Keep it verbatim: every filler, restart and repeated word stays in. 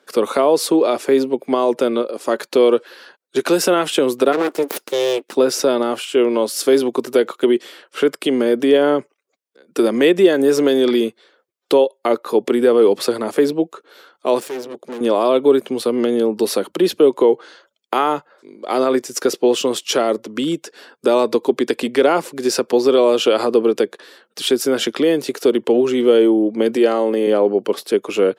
faktor chaosu a Facebook mal ten faktor, že klesá návštevnosť dramaticky, klesá návštevnosť z Facebooku, teda ako keby všetky médiá, teda médiá nezmenili to, ako pridávajú obsah na Facebook, ale Facebook menil algoritmus a menil dosah príspevkov a analytická spoločnosť Chartbeat dala dokopy taký graf, kde sa pozerala, že aha, dobre, tak všetci naši klienti, ktorí používajú mediálny alebo proste akože